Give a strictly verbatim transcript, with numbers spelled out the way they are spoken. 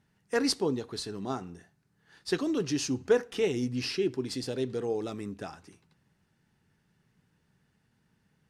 E rispondi a queste domande. Secondo Gesù, perché i discepoli si sarebbero lamentati?